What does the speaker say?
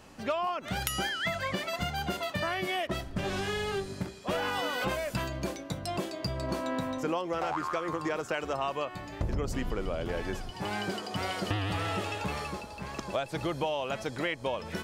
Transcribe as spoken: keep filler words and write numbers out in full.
It's gone. Bring it. Oh, it's a long run up. He's coming from the other side of the harbour. He's going to sleep for a little while. Yeah, just. Well, that's a good ball. That's a great ball.